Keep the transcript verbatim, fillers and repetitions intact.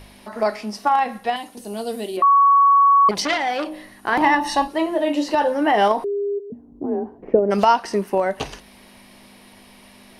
Productions five back with another video. And today, I have something that I just got in the mail. I'm gonna show an unboxing for.